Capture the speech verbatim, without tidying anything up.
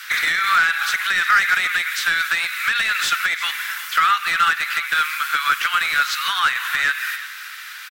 And particularly a very good evening to the millions of people throughout the United Kingdom who are joining us live here